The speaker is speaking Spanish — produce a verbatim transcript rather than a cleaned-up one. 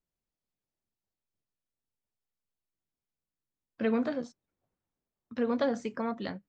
Preguntas, as- preguntas así como plan.